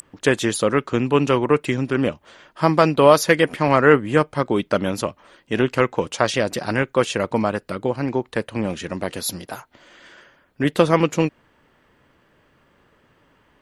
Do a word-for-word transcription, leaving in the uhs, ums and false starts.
국제 질서를 근본적으로 뒤흔들며 한반도와 세계 평화를 위협하고 있다면서 이를 결코 좌시하지 않을 것이라고 말했다고 한국 대통령실은 밝혔습니다. 리터 사무총